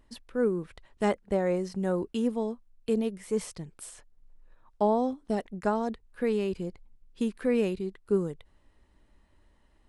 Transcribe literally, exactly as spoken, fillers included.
has proved that there is no evil in existence. All that God created, he created good.